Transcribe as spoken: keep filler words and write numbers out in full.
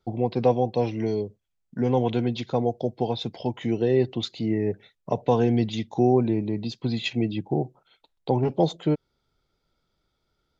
augmenter davantage le, le nombre de médicaments qu'on pourra se procurer, tout ce qui est appareils médicaux, les, les dispositifs médicaux. Donc, je pense que